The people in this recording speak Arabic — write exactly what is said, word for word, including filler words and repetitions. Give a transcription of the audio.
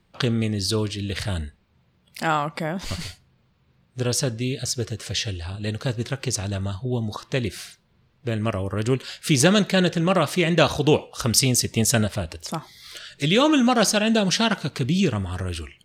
من الزوج اللي خان. اه اوكي. الدراسات دي اثبتت فشلها لانه كانت بتركز على ما هو مختلف بين المرأة والرجل. في زمن كانت المرأة في عندها خضوع خمسين ستين سنة فاتت. صح. اليوم المرأة صار عندها مشاركة كبيرة مع الرجل.